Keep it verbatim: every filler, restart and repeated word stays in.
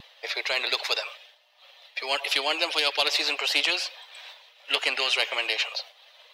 if you're trying to look for them. If you want, if you want them for your policies and procedures, look in those recommendations.